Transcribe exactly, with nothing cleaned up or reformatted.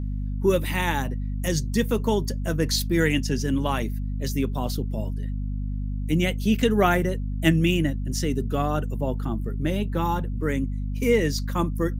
who have had as difficult of experiences in life as the Apostle Paul did. And yet he could write it and mean it and say, the God of all comfort. May God bring his comfort